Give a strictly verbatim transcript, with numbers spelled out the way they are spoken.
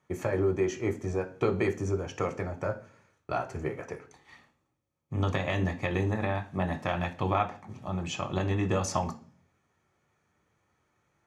fejlődés évtized, több évtizedes története lehet, hogy véget ér. Na de ennek ellenére menetelnek tovább, nem is a Lenin ide, a szank